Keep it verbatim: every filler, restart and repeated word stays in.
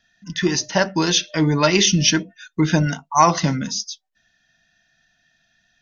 to establish a relationship with an alchemist.